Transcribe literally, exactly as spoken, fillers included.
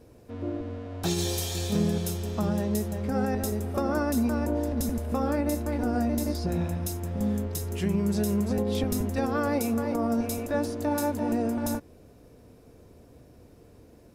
Find it kinda funny, find it kinda sad. The dreams in which I'm dying are the best I've ever